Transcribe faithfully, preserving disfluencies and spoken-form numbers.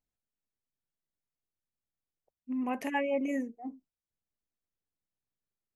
Materyalizm.